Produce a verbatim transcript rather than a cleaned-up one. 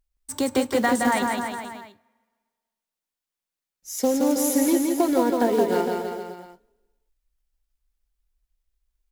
つけてください。その隅っこのあたりが